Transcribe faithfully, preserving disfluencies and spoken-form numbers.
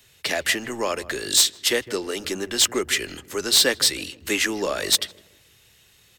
Captioned eroticas. Check the link in the description for the sexy visualized.